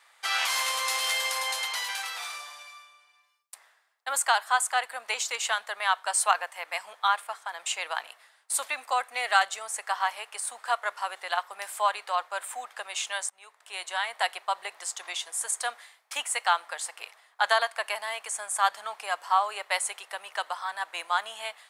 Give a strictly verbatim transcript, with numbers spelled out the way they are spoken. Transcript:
नमस्कार, खास कार्यक्रम देश देशांतर में आपका स्वागत है। मैं हूं आरफा खानम शेरवानी। सुप्रीम कोर्ट ने राज्यों से कहा है कि सूखा प्रभावित इलाकों में फौरी तौर पर फूड कमिश्नर्स नियुक्त किए जाएं ताकि पब्लिक डिस्ट्रीब्यूशन सिस्टम ठीक से काम कर सके। अदालत का कहना है कि संसाधनों के अभाव या पैसे की कमी का बहाना बेमानी है